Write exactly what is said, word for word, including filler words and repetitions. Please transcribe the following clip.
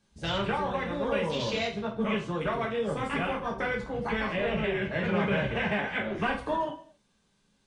Já, Vaguinho! Esse chefe na Q dezoito. Já, Vaguinho! Só se for pra tela de confete. É, é, é, é, é. Vai te com...